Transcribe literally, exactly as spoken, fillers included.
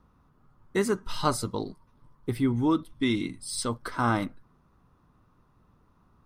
Is it possible, if you would be so kind...